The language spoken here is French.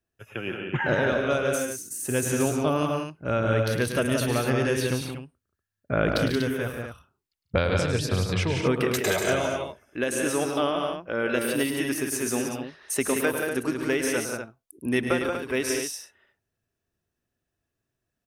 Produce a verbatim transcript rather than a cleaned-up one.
La série. Alors, bah, c'est la saison un euh, qui va se terminer sur la révélation. Euh, qui veut la faire? Bah vas-y, c'est chaud. Ok, alors la saison un, euh, la finalité de cette saison, c'est qu'en fait, The Good Place n'est pas The Good Place.